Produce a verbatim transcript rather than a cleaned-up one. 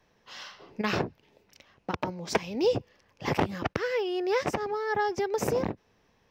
Nah, Bapak Musa ini lagi ngapain ya sama Raja Mesir?